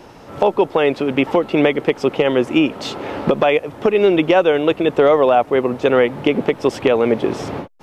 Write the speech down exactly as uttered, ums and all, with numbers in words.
Focal planes would be fourteen megapixel cameras each, but by putting them together and looking at their overlap, we're able to generate gigapixel scale images.